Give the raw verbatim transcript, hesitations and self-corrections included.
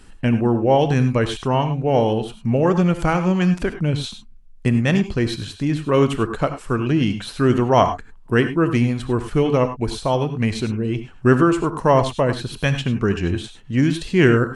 and were walled in by strong walls more than a fathom in thickness. In many places these roads were cut for leagues through the rock. Great ravines were filled up with solid masonry. Rivers were crossed by suspension bridges, used here